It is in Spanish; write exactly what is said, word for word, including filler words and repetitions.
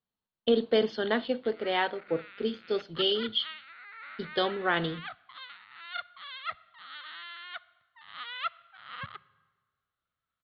El personaje fue creado por Christos Gage y Tom Raney.